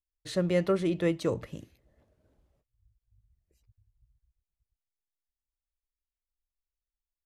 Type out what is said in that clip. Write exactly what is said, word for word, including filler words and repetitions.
身边都是一堆酒瓶。